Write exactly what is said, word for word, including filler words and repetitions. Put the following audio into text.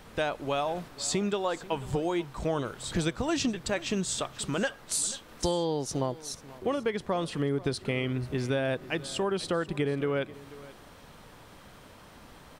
that well seem to like avoid corners because the collision detection sucks my nuts. Those nuts. One of the biggest problems for me with this game is that I'd sort of start to get into it